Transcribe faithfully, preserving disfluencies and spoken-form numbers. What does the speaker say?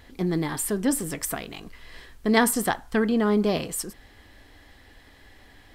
in the nest. So this is exciting. The nest is at thirty-nine days.